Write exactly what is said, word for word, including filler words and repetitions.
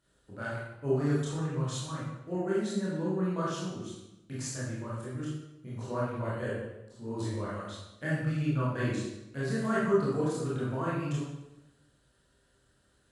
back, a way of turning my spine, or raising and lowering my shoulders, extending my fingers, inclining my head, closing my eyes, and being amazed, as if I heard the voice of a divine angel.